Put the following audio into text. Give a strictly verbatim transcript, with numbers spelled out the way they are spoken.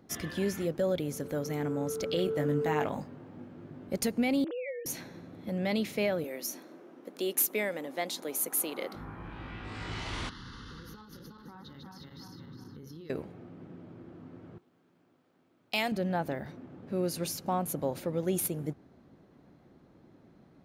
could use the abilities of those animals to aid them in battle. It took many years and many failures, but the experiment eventually succeeded. The result of the project is you. And another, who was responsible for releasing the